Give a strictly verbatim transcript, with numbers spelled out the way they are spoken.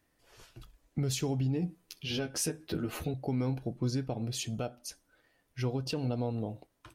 Monsieur Robinet, j'accepte le front commun proposé par Monsieur Bapt. Je retire mon amendement.